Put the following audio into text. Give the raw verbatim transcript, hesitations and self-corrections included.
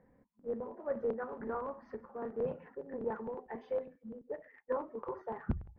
Les membres des Langues Lambes se croisaient régulièrement à Sheffield lors de concerts.